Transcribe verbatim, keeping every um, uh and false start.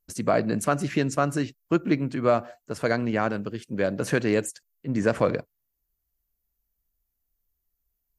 dass die beiden in zwanzig vierundzwanzig rückblickend über das vergangene Jahr dann berichten werden. Das hört ihr jetzt in dieser Folge.